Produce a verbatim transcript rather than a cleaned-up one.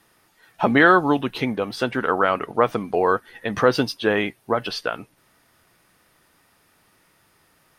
Hamir ruled a kingdom centred around Ranthambore in present-day Rajasthan.